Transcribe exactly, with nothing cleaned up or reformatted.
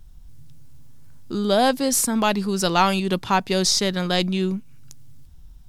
Love is somebody who's allowing you to pop your shit and letting you